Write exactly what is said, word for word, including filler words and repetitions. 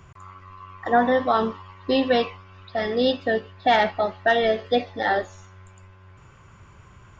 An uniform read rate can lead to kerf of varying thickness.